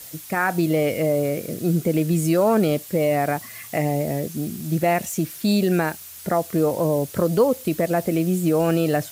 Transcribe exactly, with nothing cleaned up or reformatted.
eh, in televisione per eh, diversi film proprio oh, prodotti per la televisione. La